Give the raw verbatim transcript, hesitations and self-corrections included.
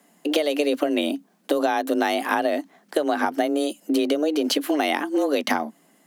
गेलेगिरिफोरनि दुगा दुनाय आरो गोमोहाबनायनि दिदोमै दिन्थिफुंनाया मुगैथाव।